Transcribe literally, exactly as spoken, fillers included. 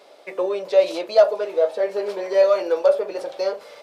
To inch है, ये भी आपको मेरी वेबसाइट से भी मिल जाएगा और इन नंबर्स पे भी ले सकते हैं।